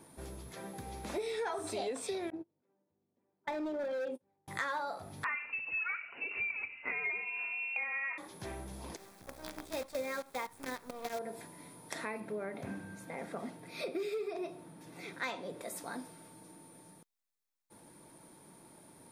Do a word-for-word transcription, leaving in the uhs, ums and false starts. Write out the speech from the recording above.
Okay. See you soon. Anyways, I'll open the kitchen out. That's not made out of cardboard and styrofoam. I made this one.